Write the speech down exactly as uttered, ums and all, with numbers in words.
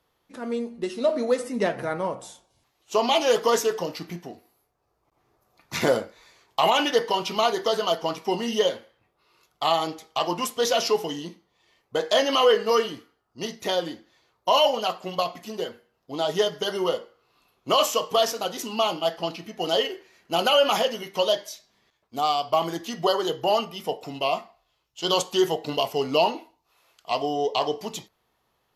coming, they should not be wasting their granuts. So man, they call say country people. I want me the country man, they call say my country for me here. And I go do special show for you. But any man will know you, me tell you. All una kumba picking them, una hear very well. Not surprised that this man, my country people, now now, now in my head recollect. Now Bamileki boy with a bond for Kumba. So don't stay for Kumba for long. I go I go put it